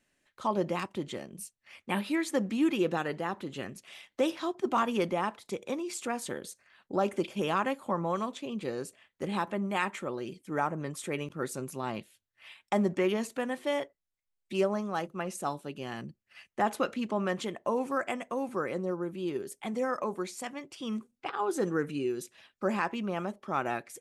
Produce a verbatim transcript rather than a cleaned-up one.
called adaptogens. Now, here's the beauty about adaptogens. They help the body adapt to any stressors, like the chaotic hormonal changes that happen naturally throughout a menstruating person's life. And the biggest benefit? Feeling like myself again. That's what people mention over and over in their reviews. And there are over seventeen thousand reviews for Happy Mammoth products